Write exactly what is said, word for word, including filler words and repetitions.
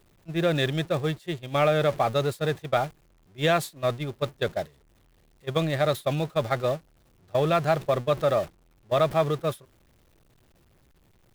ମନ୍ଦିର ନିର୍ମିତ ହୋଇଛି ହିମାଳୟର ପାଦଦେଶରେ ଥିବା ବିଆସ ନଦୀ ଉପତ୍ୟକାରେ ଏବଂ ଏହାର ସମ୍ମୁଖ ଭାଗ ଧୌଲାଧାର ପର୍ବତର ବରଫାବୃତ